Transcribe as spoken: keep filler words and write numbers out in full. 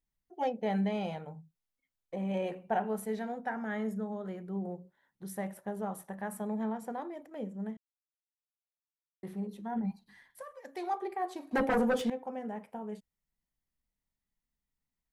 Tô entendendo. É, para você já não tá mais no rolê do, do sexo casual, você tá caçando um relacionamento mesmo, né? Definitivamente. Sabe, tem um aplicativo que depois eu vou te recomendar que talvez